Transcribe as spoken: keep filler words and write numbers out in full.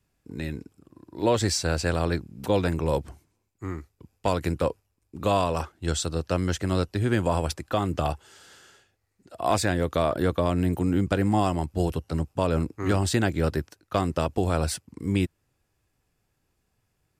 niin Losissa ja siellä oli Golden Globe-palkintogaala, jossa tota myöskin otettiin hyvin vahvasti kantaa asian, joka, joka on niin kuin ympäri maailman puhututtanut paljon, mm. johon sinäkin otit kantaa puheellesi.